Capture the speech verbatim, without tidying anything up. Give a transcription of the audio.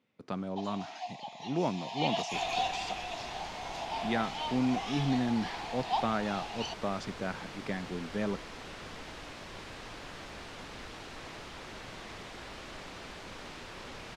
jota me ollaan luonto, luontosuhteessa. Ja kun ihminen ottaa ja ottaa sitä ikään kuin velkaa,